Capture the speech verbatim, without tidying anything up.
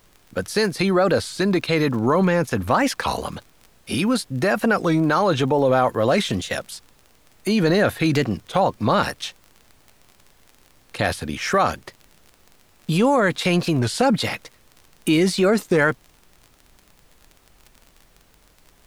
But since he wrote a syndicated romance advice column, he was definitely knowledgeable about relationships, even if he didn't talk much. Cassidy shrugged. You're changing the subject. Is your therapist...